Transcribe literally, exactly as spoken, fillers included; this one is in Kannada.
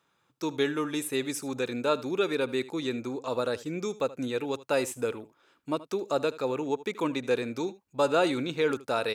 ಮತ್ತು ಬೆಳ್ಳುಳ್ಳಿ ಸೇವಿಸುವುದರಿಂದ ದೂರವಿರಬೇಕು ಎಂದು ಅವರ ಹಿಂದೂ ಪತ್ನಿಯರು ಒತ್ತಾಯಿಸಿದರು ಮತ್ತು ಅದಕ್ಕವರು ಒಪ್ಪಿಕೊಂಡಿದ್ದರೆಂದು ಬದಾಯುನಿ ಹೇಳುತ್ತಾರೆ.